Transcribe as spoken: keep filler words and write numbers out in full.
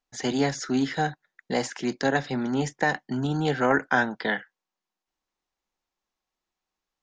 Sería su hija, la escritora feminista Nini Roll Anker.